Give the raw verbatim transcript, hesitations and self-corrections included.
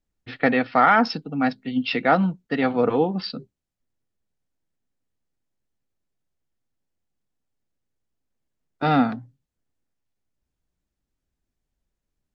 Ficaria fácil e tudo mais pra gente chegar, não teria alvoroço. Ah,